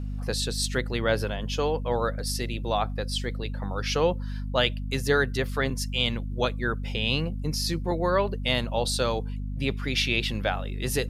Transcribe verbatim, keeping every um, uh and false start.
that's just strictly residential or a city block that's strictly commercial? Like, is there a difference in what you're paying in Super World and also the appreciation value? Is it